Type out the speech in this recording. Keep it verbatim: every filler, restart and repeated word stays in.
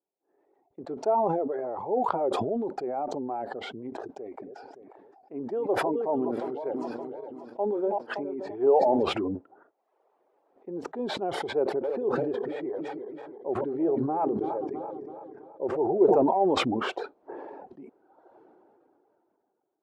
In totaal hebben er hooguit honderd theatermakers niet getekend. Een deel daarvan kwam in het verzet. Anderen gingen iets heel anders doen. In het kunstenaarsverzet werd veel gediscussieerd over de wereld na de bezetting. Over hoe het dan anders moest.